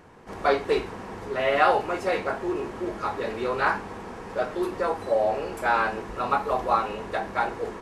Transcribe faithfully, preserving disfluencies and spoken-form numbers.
ไปติดแล้วไม่ใช่กระตุ้นผู้ขับอย่างเดียวนะกระตุ้นเจ้าของการระมัดระวังจากการอบ